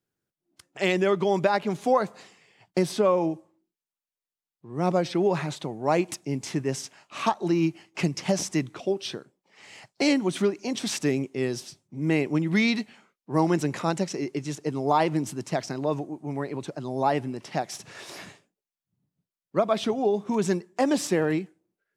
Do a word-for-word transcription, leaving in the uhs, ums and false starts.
And they were going back and forth. And so Rabbi Shaul has to write into this hotly contested culture. And what's really interesting is, man, when you read Romans in context, it, it just enlivens the text. And I love when we're able to enliven the text. Rabbi Shaul, who is an emissary